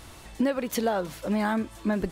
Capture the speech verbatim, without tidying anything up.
nobody to love. I mean, I remember